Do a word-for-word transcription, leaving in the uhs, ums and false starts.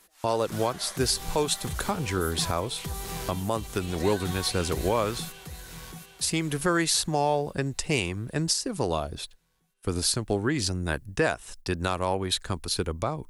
All at once, this host of conjurers' house, a month in the wilderness as it was, seemed very small and tame and civilized, for the simple reason that death did not always compass it about.